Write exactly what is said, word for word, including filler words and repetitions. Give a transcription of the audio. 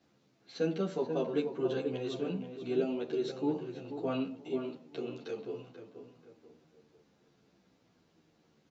Center for Public Project Management, Geylang Methodist School, and Kwan Im Tng Temple.